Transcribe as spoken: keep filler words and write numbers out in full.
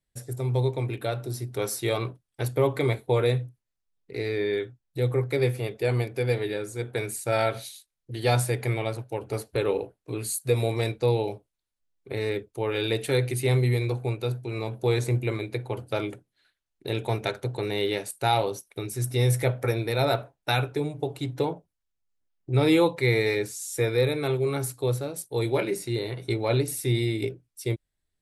Es que está un poco complicada tu situación. Espero que mejore. Eh, yo creo que definitivamente deberías de pensar, yo ya sé que no la soportas, pero pues de momento, eh, por el hecho de que sigan viviendo juntas, pues no puedes simplemente cortar el contacto con ella. Está, o- entonces tienes que aprender a adaptarte un poquito. No digo que ceder en algunas cosas, o igual y sí, ¿eh? Igual y sí,